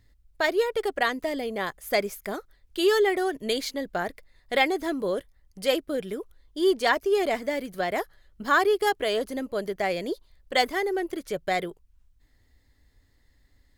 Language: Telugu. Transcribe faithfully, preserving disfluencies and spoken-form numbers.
పర్యాటక ప్రాంతాలైన సరిస్కా, కియోలడో నేషనల్ పార్క్, రణథంబోర్, జైపూర్లు ఈ జాతీయ రహదారి ద్వారా భారీగా ప్రయోజనం పొందుతాయని ప్రధానమంత్రి చెప్పారు.